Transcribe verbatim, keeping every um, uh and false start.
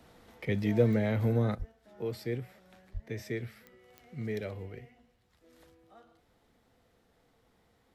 ਕਿ ਜਿਹਦਾ ਮੈਂ ਹੋਵਾਂ ਉਹ ਸਿਰਫ ਤੇ ਸਿਰਫ ਮੇਰਾ ਹੋਵੇ।